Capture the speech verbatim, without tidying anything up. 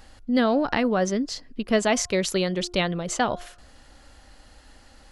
No, I wasn't, because I scarcely understand myself.